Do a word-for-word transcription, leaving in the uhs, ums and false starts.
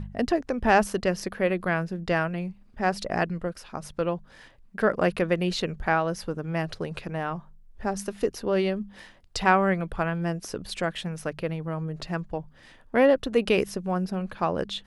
and took them past the desecrated grounds of Downing, past Addenbrooke's Hospital, girt like a Venetian palace with a mantling canal, past the Fitzwilliam, towering upon immense obstructions like any Roman temple, right up to the gates of one's own college,